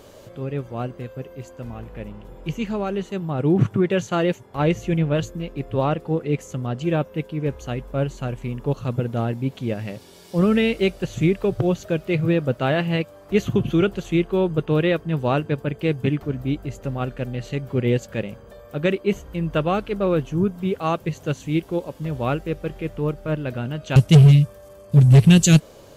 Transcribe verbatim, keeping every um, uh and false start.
तौर वॉलपेपर इस्तेमाल करेंगी। इसी हवाले से मारूफ ट्विटर सारिफ आइस यूनिवर्स ने इतवार को एक समाजी राब्ते की वेबसाइट पर सार्फिन को खबरदार भी किया है। उन्होंने एक तस्वीर को पोस्ट करते हुए बताया है कि इस खूबसूरत तस्वीर को बतौर अपने वॉलपेपर के बिल्कुल भी इस्तेमाल करने से गुरेज करें। अगर इस इंतबा के बावजूद भी आप इस तस्वीर को अपने वॉलपेपर के तौर पर लगाना चाहते हैं और देखना चाहते